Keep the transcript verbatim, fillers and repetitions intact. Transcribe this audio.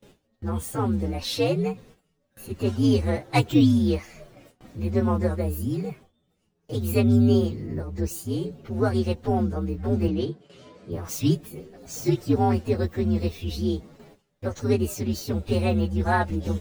l'ensemble de la chaîne, c'est-à-dire accueillir les demandeurs d'asile, examiner leur dossier, pouvoir y répondre dans des bons délais, et ensuite, ceux qui auront été reconnus réfugiés leur trouver des solutions pérennes et durables et donc